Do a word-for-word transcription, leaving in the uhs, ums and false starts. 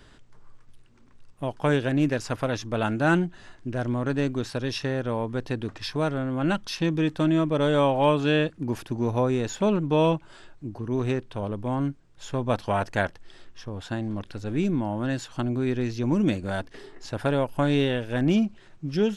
آقای غنی در سفرش به لندن در مورد گسترش روابط دو کشور و نقش بریتانیا برای آغاز گفتگوهای صلح با گروه طالبان صحبت خواهد کرد. شاه حسین مرتضوی معاون سخنگوی رئیس جمهور میگوید سفر آقای غنی جز